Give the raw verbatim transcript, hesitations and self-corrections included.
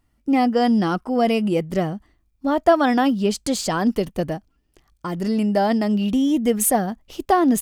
ಬೆಳಗ್ನ್ಯಾಗ ನಾಕುವರಿಗ್ ಎದ್ರ ವಾತಾವರಣ ಎಷ್ಟ ಶಾಂತಿರ್ತದ, ಅದ್ರ್ಲಿಂದ ನಂಗ್ ಇಡೀ ದಿವ್ಸ ಹಿತಾ ಅನಸ್ತದ.